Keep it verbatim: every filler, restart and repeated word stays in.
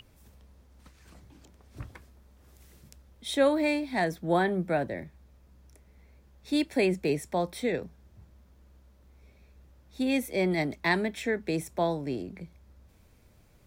Shohei has one brother. He plays baseball too. He is in an amateur baseball league.